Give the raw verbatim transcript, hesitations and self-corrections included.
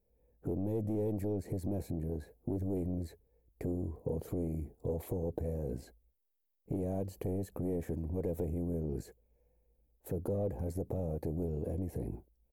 who made the angels his messengers with wings, two or three or four pairs. He adds to his creation whatever he wills, for God has the power to will anything,